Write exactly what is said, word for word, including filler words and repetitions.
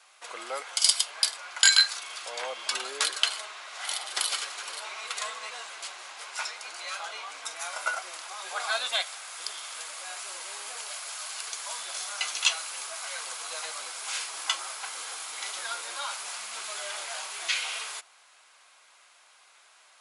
कुल्हड़ और ये